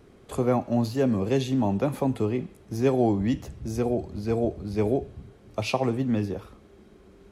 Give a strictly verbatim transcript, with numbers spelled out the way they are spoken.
quatre-vingt-onzième Régiment d'Infanterie, zéro huit zéro zéro zéro à Charleville-Mézières.